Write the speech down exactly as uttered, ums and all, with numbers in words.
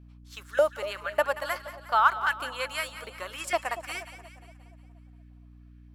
இவ்ளோ பெரிய மண்டபத்துல கார் பார்க்கிங் ஏரியா இப்படி கலீஜா கிடக்கு.